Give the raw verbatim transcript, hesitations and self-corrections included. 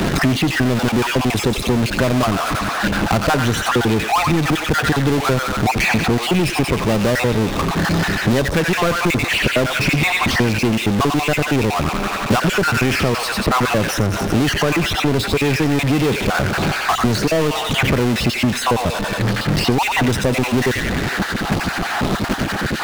значительно забирать собственных карманов, а также строили козни друг против друга, в общем, крутились не покладая рук. Необходимо отметить, что рабочий день учреждения был не нормирован. Набор разрешался справляться лишь по личному распоряжению директора, Станислава Никифоровича Ильцова. Сегодня господин директор